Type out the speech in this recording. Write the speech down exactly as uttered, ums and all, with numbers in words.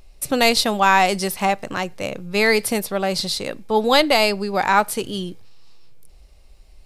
Explanation why it just happened like that. Very tense relationship. But one day we were out to eat.